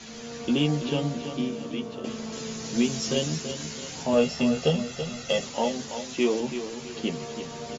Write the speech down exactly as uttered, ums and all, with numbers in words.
Lim Chung Kee Richard, Vincent Hoisington, and Ong Teo Kim.